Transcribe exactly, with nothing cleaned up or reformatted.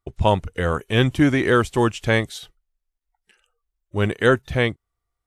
We'll pump air into the air storage tanks. When air tank